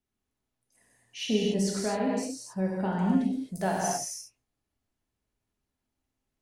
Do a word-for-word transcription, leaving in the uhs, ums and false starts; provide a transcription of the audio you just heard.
She describes her kind thus.